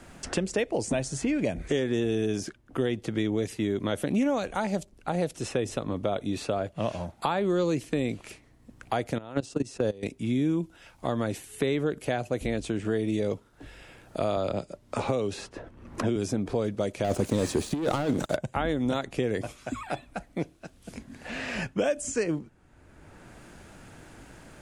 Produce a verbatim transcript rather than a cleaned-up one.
Tim Staples, nice to see you again. It is great to be with you, my friend. You know what? I have I have to say something about you, Si. Uh-oh. I really think, I can honestly say, you are my favorite Catholic Answers radio uh, host who is employed by Catholic Answers. You, I, I am not kidding. That's it.